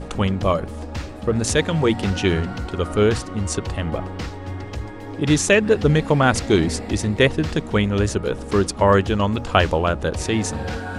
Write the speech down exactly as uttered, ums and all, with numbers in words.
between both, from the second week in June to the first in September. It is said that the Michaelmas goose is indebted to Queen Elizabeth for its origin on the table at that season.